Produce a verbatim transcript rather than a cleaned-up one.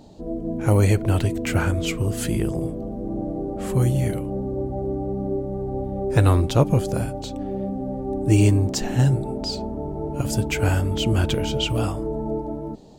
how a hypnotic trance will feel for you. And on top of that, the intent of the trance matters as well.